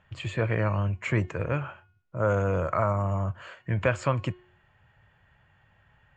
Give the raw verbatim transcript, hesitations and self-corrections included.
Tu serais un trader, euh, un- une personne qui